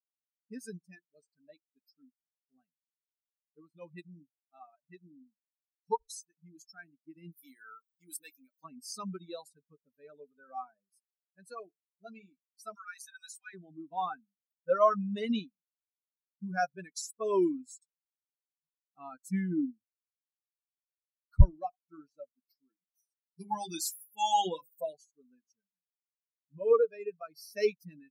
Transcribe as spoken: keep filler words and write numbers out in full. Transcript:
His intent was to make the truth plain. There was no hidden uh, hidden hooks that he was trying to get in here. He was making it plain. Somebody else had put the veil over their eyes. And so, let me summarize it in this way and we'll move on. There are many who have been exposed uh, to corrupters of the truth. The world is full of false religion, motivated by Satan and